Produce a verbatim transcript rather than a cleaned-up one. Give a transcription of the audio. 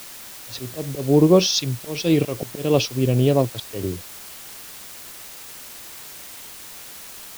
La ciutat de Burgos s'imposa i recupera la sobirania del castell.